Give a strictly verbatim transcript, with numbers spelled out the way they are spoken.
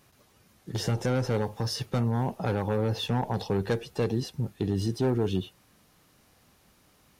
Il s'intéresse alors principalement à la relation entre le capitalisme et les idéologies.